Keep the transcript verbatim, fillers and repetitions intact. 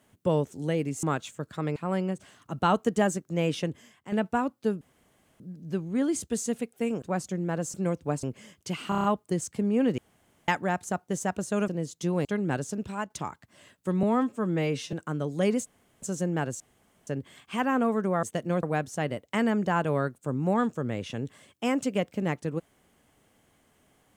both ladies much for coming, telling us about the designation and about the the really specific things Western Medicine Northwestern to help this community. That wraps up this episode of is doing Western Medicine Pod Talk. For more information on the latest advances in medicine, head on over to our that North website at n m dot org for more information and to get connected with